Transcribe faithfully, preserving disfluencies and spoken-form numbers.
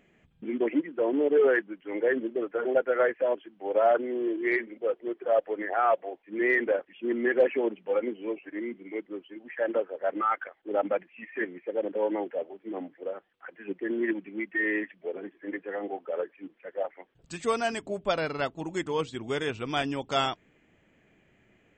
nzvimbo zhinji dzaunoreva idzo dzonga inzvimbo dzatanga takaisa zvibhorani uye inzvimbo dzatinoti apo neapo dzinoenda tichiemera shoo zvibhorani izvozvo zviri munzvimbo idzo zviri kushanda zvakanaka kuramba tichisevhisa kana taona kuti hakusina mvura. Hatizotenderi kuti kuite chibhorani chinenge chakangogara chinhu chakafa. Tichiona nekupararira kuri kuitawo zvirwere zvemanyoka.